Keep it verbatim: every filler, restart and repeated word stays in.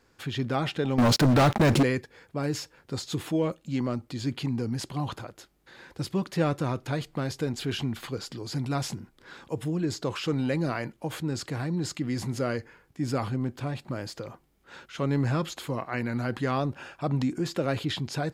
Darstellung aus dem Darknet lädt, weiß, dass zuvor jemand diese Kinder missbraucht hat. Das Burgtheater hat Teichtmeister inzwischen fristlos entlassen, obwohl es doch schon länger ein offenes Geheimnis gewesen sei, die Sache mit Teichtmeister. Schon im Herbst vor eineinhalb Jahren haben die österreichischen Zeitungen